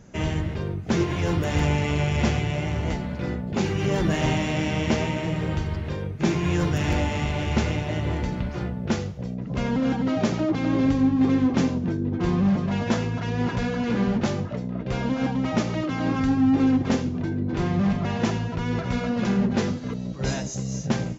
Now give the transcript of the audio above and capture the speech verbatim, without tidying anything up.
Media Land, Media Land, Media Land. Breasts